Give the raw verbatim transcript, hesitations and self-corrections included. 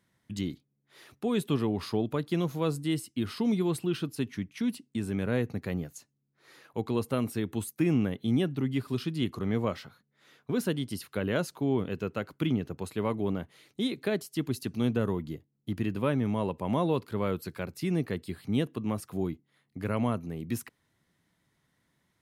людей. Поезд уже ушел, покинув вас здесь, и шум его слышится чуть-чуть и замирает наконец. Около станции пустынно и нет других лошадей, кроме ваших. Вы садитесь в коляску, это так принято после вагона, и катите по степной дороге. И перед вами мало-помалу открываются картины, каких нет под Москвой. Громадные, бесконечные.